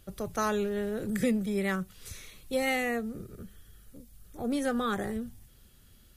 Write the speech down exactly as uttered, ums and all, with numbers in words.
total gândirea. E o miză mare.